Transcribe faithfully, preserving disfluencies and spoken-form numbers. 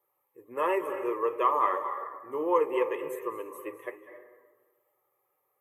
Neither the radar nor the other instruments detect